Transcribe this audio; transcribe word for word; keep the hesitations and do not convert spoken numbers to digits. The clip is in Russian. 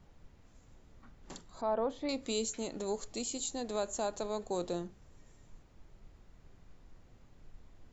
хорошие песни двухтысячно двадцатого года